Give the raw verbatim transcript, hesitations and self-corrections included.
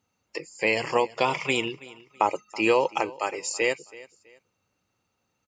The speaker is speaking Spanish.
de ferrocarril partió al parecer